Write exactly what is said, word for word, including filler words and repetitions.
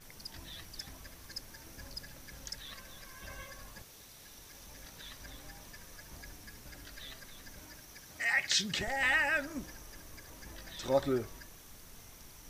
Action Cam! Trottel.